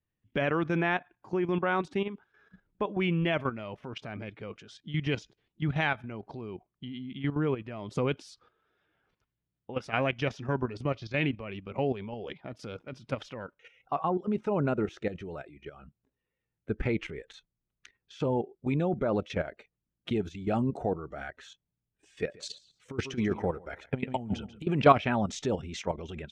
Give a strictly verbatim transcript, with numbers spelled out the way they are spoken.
better than that Cleveland Browns team. But we never know first-time head coaches. You just, you have no clue. You, you really don't. So it's, listen, I like Justin Herbert as much as anybody, but holy moly, that's a that's a tough start. I'll, let me throw another schedule at you, John. The Patriots. So we know Belichick gives young quarterbacks fits. First two-year quarterbacks. I mean, owns them. Even Josh Allen still, he struggles against.